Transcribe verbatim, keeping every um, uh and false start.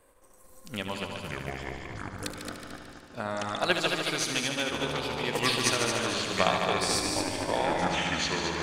Nie możemy. E, ale widzę, że to jest zmienione, ruchy, żeby je wrócić całe na dwa, to jest spoko.